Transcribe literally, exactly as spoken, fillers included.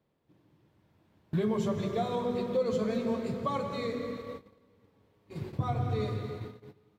Lo hemos aplicado en todos los organismos, es parte, es parte